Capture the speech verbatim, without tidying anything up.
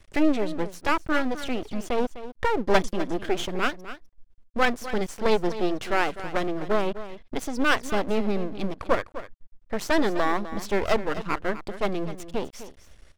strangers would stop her on the street and say, "God bless you, Lucretia Mott." Once, when a slave was being tried for running away, Missus Mott sat near him in the court, her son-in-law, Mister Edward Hopper, defending his case.